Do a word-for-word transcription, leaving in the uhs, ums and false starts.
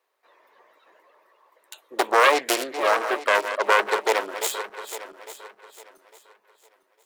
The boy didn't want to talk about the pyramids.